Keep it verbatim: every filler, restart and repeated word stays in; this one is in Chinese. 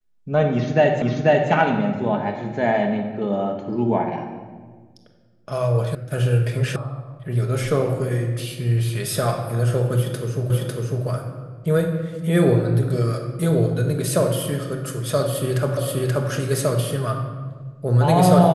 那你是在你是在家里面做，还是在那个图书馆呀？啊，我现但是平时就有的时候会去学校，有的时候会去图书去图书馆，因为因为我们这个因为我们的那个校区和主校区它不区它不是一个校区嘛，我们那个校区